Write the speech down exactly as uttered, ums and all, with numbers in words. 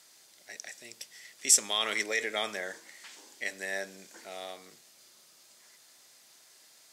I, I think, piece of mono. He laid it on there, and then um,